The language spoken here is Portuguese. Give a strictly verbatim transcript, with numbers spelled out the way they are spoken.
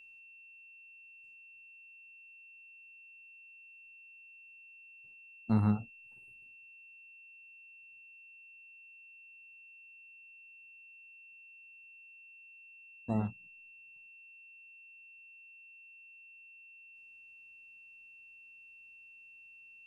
Aham. Tá.